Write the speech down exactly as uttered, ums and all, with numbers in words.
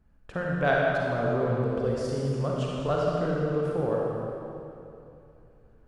Turned back to my room, the place seemed much pleasanter than before.